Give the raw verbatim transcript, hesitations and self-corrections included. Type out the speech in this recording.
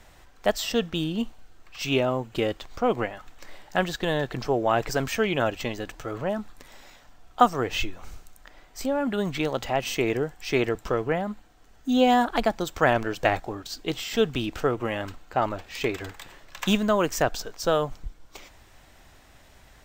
that should be gl get program. I'm just going to control Y because I'm sure you know how to change that to program. Other issue. See how I'm doing gl attach shader, shader program? Yeah, I got those parameters backwards. It should be program, comma, shader, even though it accepts it. So